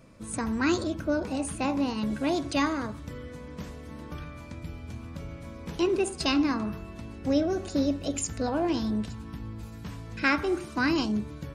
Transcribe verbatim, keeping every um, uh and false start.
So my equal is seven. Great job! In this channel, we will keep exploring, having fun,